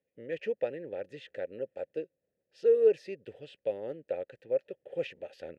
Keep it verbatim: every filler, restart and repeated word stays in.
مےٚ چھُ پنٕنۍ ورزش کرنہٕ پتہٕ سٲرسٕے دۄہس پان طاقتور تہٕ خۄش باسان۔